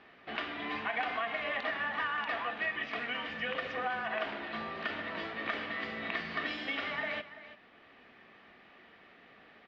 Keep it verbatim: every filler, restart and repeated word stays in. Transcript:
I got my head high and my baby she looks just right. Meet me at